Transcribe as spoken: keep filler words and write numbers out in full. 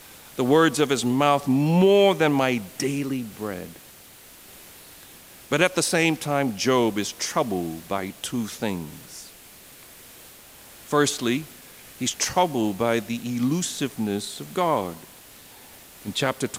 the words of his mouth more than my daily bread. But at the same time, Job is troubled by two things. Firstly, he's troubled by the elusiveness of God. In chapter